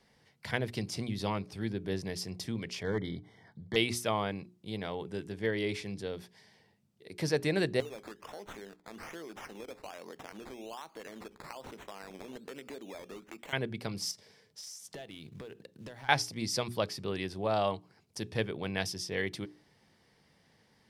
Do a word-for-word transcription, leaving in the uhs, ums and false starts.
kind of continues on through the business into maturity based on, you know, the, the variations of, because at the end of the day, like your culture, I'm sure it would solidify over time. There's a lot that ends up calcifying in, the, in a good way. They, it kind of becomes steady, but there has to be some flexibility as well to pivot when necessary to